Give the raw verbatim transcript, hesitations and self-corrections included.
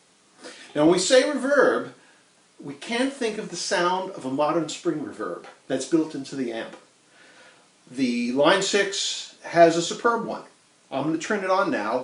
Now when we say reverb, we can't think of the sound of a modern spring reverb that's built into the amp. The Line six has a superb one. I'm going to turn it on now